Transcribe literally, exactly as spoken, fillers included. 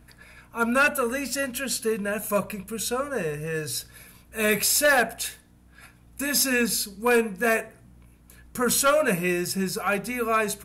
I'm not the least interested in that fucking persona of his. Except, this is when that persona of his, his idealized